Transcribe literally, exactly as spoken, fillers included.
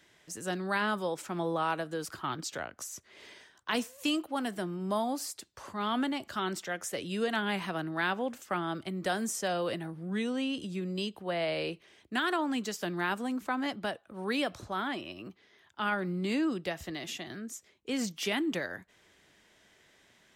is unravel from a lot of those constructs. I think one of the most prominent constructs that you and I have unraveled from and done so in a really unique way, not only just unraveling from it, but reapplying our new definitions, is gender.